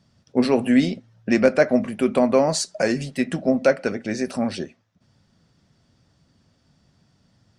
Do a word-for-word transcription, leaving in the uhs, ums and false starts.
Aujourd'hui, les Batak ont plutôt tendance à éviter tout contact avec les étrangers.